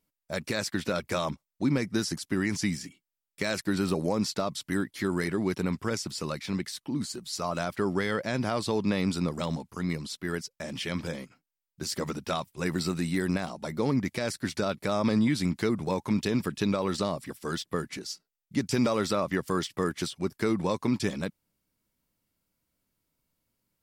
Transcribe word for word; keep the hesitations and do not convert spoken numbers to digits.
At Caskers dot com, we make this experience easy. Caskers is a one-stop spirit curator with an impressive selection of exclusive, sought-after, rare, and household names in the realm of premium spirits and champagne. Discover the top flavors of the year now by going to Caskers dot com and using code welcome ten for ten dollars off your first purchase. Get ten dollars off your first purchase with code welcome ten at